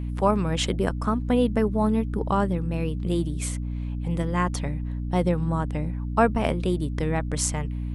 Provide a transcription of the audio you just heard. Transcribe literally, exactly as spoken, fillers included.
former should be accompanied by one or two other married ladies, and the latter by their mother or by a lady to represent